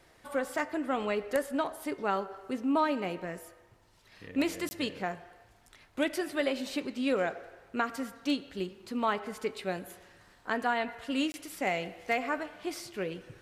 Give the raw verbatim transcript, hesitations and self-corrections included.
for a second runway does not sit well with my neighbours. Yeah, Mister Yeah, Speaker, yeah. Britain's relationship with Europe matters deeply to my constituents, and I am pleased to say they have a history